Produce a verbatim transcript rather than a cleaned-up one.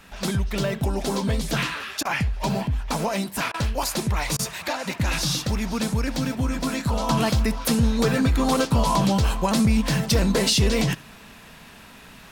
Me looking like Kolo Kolo Menta. Chai, omo, I want enter. What's the price? Got the cash. Booty, booty, booty, booty, booty, booty, come. Like the thing where they make you wanna come. One be Jembe Shiri.